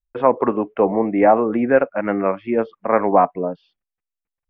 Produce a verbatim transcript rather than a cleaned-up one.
És el productor mundial líder en energies renovables.